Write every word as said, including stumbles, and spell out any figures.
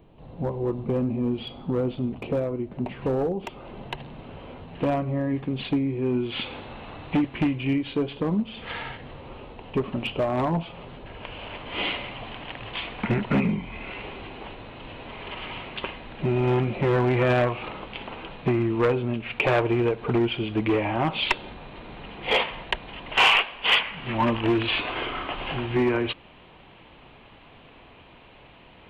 what would have been his resonant cavity controls. Down here you can see his E P G systems, different styles. And here we have the resonant cavity that produces the gas. One of his V I